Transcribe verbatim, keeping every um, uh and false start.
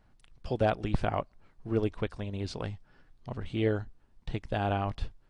pull that leaf out really quickly and easily. Over here, take that out,